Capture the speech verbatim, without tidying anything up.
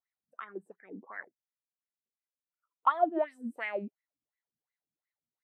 on the Supreme Court. All of that is like,